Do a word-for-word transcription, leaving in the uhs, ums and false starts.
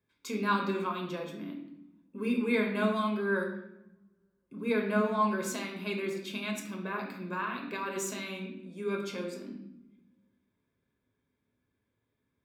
to now divine judgment. We we are no longer we are no longer saying, hey, there's a chance, come back, come back. God is saying, you have chosen.